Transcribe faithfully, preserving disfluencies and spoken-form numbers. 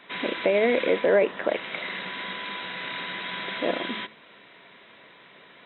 Right there is a right click. So